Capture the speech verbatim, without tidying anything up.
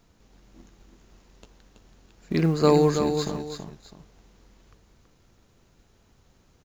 фильм заложница